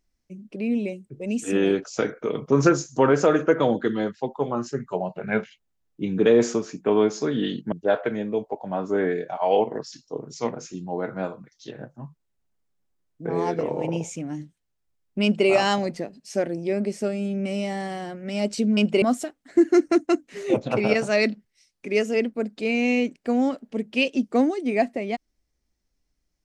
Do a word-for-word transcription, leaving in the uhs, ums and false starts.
Increíble, Eh, buenísimo. exacto. Entonces, por eso ahorita como que me enfoco más en cómo tener ingresos y todo eso y ya teniendo un poco más de ahorros y todo eso, ahora sí moverme a donde quiera, ¿no? No, pero Pero, buenísima. Me intrigaba ajá. mucho. Sorry, yo que soy media, media chismosa. Quería saber, quería saber por qué, cómo, por qué y cómo llegaste allá.